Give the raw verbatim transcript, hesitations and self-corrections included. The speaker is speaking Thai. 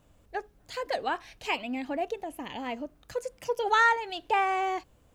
แล้วถ้าเกิดว่าแขกในงานเขาได้กินแต่สาหร่ายเขาเขาจะเขาจะว่าอะไรไหมแก